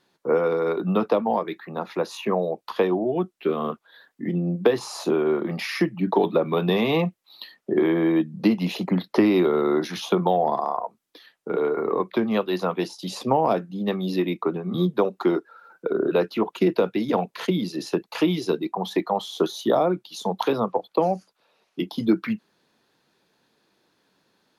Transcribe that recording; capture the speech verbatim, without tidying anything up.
euh, notamment avec une inflation très haute, une baisse, une chute du cours de la monnaie, euh, des difficultés euh, justement à euh, obtenir des investissements, à dynamiser l'économie. Donc euh, la Turquie est un pays en crise et cette crise a des conséquences sociales qui sont très importantes et qui depuis